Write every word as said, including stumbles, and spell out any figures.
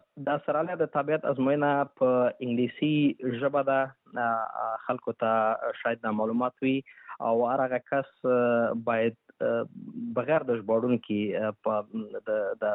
د سراله د تابعیت ازموینه په انګلیسي ژبه ده، خلکو ته شاید د معلومات وي او هغه کس باید بغیر د ژباړونکي په د